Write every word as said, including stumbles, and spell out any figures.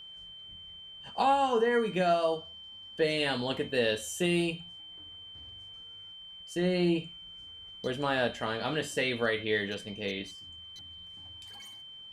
Oh, there we go. Bam, look at this. See? See? Where's my uh, triangle? I'm going to save right here just in case.